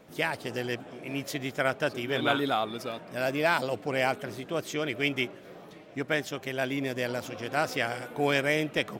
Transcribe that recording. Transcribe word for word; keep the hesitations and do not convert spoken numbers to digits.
chiacchiere, delle inizi di trattative, sì, ma Al-Hilal, esatto. Nell'Al-Hilal oppure altre situazioni, quindi io penso che la linea della società sia coerente con